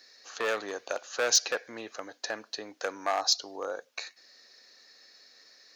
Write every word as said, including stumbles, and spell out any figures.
failure that first kept me from attempting the masterwork.